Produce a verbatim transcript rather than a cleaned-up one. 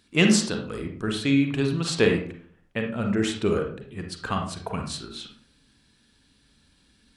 instantly perceived his mistake and understood its consequences.